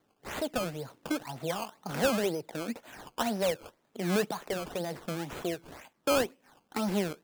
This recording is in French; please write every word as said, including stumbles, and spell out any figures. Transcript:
c'est-à-dire pour avoir réglé les comptes avec le parquet national financier et un juge